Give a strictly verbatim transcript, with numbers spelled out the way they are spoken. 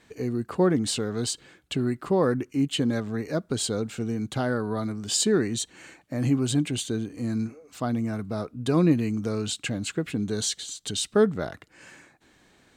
a recording service to record each and every episode for the entire run of the series, and he was interested in finding out about donating those transcription discs to SPURDVAC.